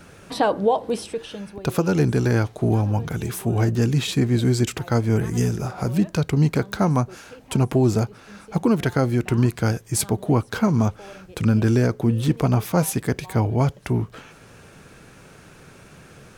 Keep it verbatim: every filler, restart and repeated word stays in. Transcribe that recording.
Tafadhali endelea kuwa mwangalifu. Haijalishi vizuizi tutakavyoregeza, havitatumika kama tunapouza. Hakuna vitakavyotumika isipokuwa kama tunaendelea kujipa nafasi katika watu